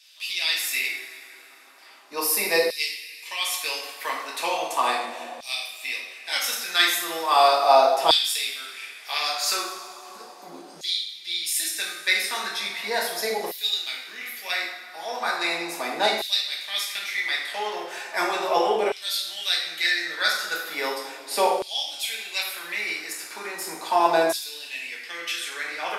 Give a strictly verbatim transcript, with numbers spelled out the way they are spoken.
P I C, you'll see that it cross-filled from the total time uh, field. That's just a nice little uh, uh, time saver. Uh, so the, the system, based on the G P S, was able to fill in my route of flight, all of my landings, my night flight, my cross-country, my total, and with a little bit of press and hold, I can get in the rest of the field. So all that's really left for me is to put in some comments, fill in any approaches or any other